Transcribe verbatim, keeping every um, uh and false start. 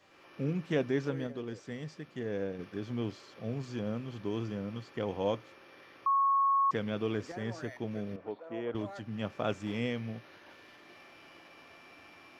Um que é desde a minha adolescência, que é desde os meus onze anos, doze anos, que é o rock. Que é a minha adolescência como um roqueiro, tive minha fase emo.